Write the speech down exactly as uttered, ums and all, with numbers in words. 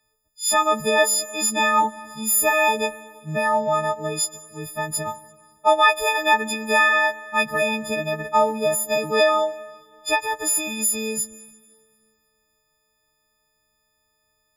Some of this is now, he said. Marijuana laced with fentanyl. Oh, I can never do that. My grandkids, oh yes they will. Check out the C D Cs.